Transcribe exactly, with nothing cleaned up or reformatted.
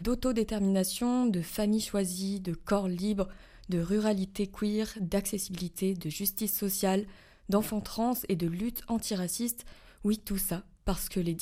d'autodétermination, de famille choisie, de corps libre, de ruralité queer, d'accessibilité, de justice sociale, d'enfants trans et de lutte antiraciste. Oui, tout ça, parce que les